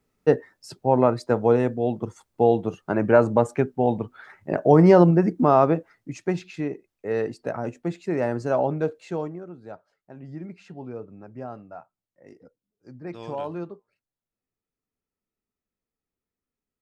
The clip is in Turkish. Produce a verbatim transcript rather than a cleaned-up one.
sporlar işte voleyboldur, futboldur, hani biraz basketboldur. Yani oynayalım dedik mi abi? üç beş kişi e, işte üç beş kişi yani mesela on dört kişi oynuyoruz ya. Yani yirmi kişi buluyordum da bir anda. E, direkt Doğru. çoğalıyorduk.